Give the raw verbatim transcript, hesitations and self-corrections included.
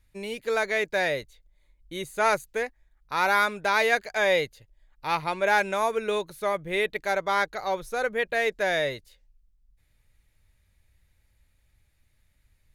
नीक लगैत अछि, ई सस्त, आरामदायक अछि आ हमरा नव लोकसँ भेँट करबाक अवसर भेटैत अछि।